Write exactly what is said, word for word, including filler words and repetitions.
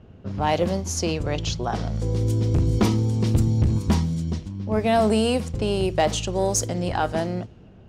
Vitamin C rich lemon. We're gonna leave the vegetables in the oven